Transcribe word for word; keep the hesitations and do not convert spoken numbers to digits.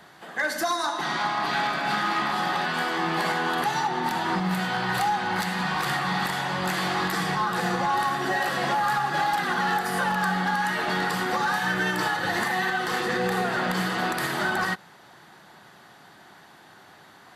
Here's Tom.